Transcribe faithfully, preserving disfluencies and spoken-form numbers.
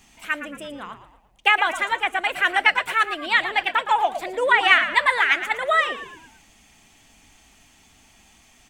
ทำจริงๆเหรอแกบอกฉันว่าแกจะไม่ทำแล้วแกก็ทำอย่างนี้อ่ะทำไมแกต้องโกหกฉันด้วยอ่ะนั่นมันหลานฉันด้วย